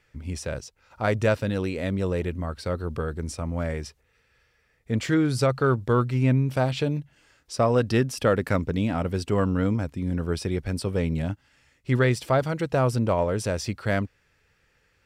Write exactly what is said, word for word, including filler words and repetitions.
He says, I definitely emulated Mark Zuckerberg in some ways. In true Zuckerbergian fashion, Saleh did start a company out of his dorm room at the University of Pennsylvania. He raised five hundred thousand dollars as he crammed